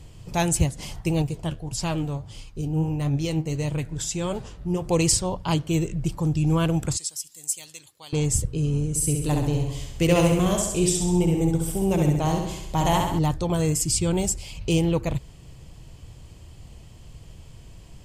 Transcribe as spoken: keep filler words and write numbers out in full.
tengan que estar cursando en un ambiente de reclusión, no por eso hay que discontinuar un proceso asistencial de los cuales eh, se plantea. Pero además es un elemento fundamental para la toma de decisiones en lo que respecta